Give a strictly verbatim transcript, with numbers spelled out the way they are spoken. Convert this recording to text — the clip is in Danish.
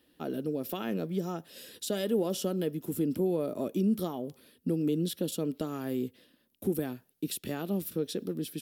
eller nogle erfaringer, vi har, så er det jo også sådan, at vi kunne finde på at, at inddrage nogle mennesker, som der øh, kunne være eksperter, for eksempel hvis vi